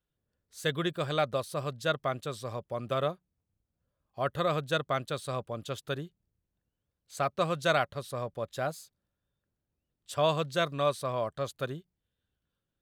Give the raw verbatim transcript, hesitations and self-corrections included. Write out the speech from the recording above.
ସେଗୁଡ଼ିକ ହେଲା ଦଶ ହଜାର ପାଞ୍ଚ ଶହ ପନ୍ଦର, ଅଠର ହଜାର ପାଞ୍ଚ ଶହ ପଞ୍ଚସ୍ତରୀ, ସାତ ହଜାର ଆଠ ଶହ ପଚାଶ, ଛଅ ହଜାର ନଅ ଶହ ଅଠସ୍ତରୀ